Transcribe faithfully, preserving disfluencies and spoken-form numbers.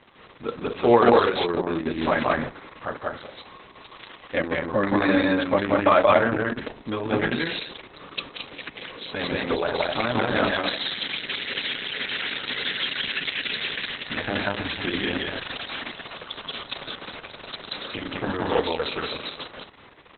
the, the forest for the defining process. And we're pouring in twenty-five hundred milliliters. Same as the last time. Yeah. That happens to be it. Impermeable surface.